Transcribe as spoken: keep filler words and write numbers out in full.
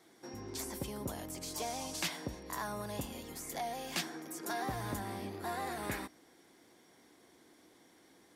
Just a few words exchanged, I wanna hear you say it's mine, mine.